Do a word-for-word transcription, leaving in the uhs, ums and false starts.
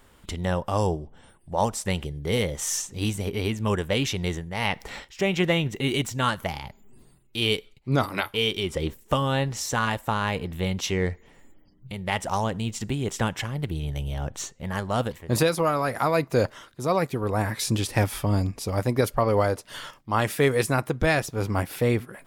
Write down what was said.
to know, oh, Walt's thinking this. He's his motivation isn't that. Stranger Things, it's not that. It no no. It is a fun sci-fi adventure, and that's all it needs to be. It's not trying to be anything else, and I love it. For and so that's what I like. I like to because I like to relax and just have fun. So I think that's probably why it's my favorite. It's not the best, but it's my favorite.